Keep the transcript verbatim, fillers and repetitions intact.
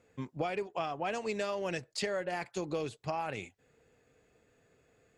Why do uh, why don't we know when a pterodactyl goes potty?